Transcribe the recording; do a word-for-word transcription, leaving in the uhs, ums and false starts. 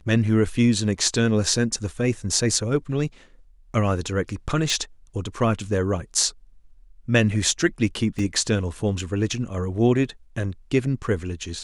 Men who refuse an external assent to the faith and say so openly are either directly punished or deprived of their rights. Men who strictly keep the external forms of religion are rewarded and given privileges.